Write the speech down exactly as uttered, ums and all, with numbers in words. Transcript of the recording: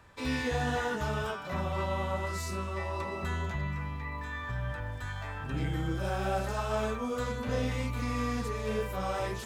be an apostle, knew that I would make it if I